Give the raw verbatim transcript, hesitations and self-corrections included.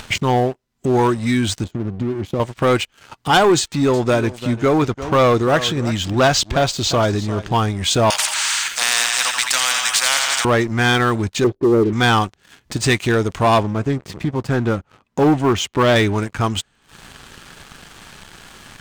professional or use the sort of do-it-yourself approach. I always feel that if you go with a pro, they're actually going to use less pesticide than you're applying yourself. And it'll be done in exactly the right manner with just the right amount to take care of the problem. I think people tend to overspray when it comes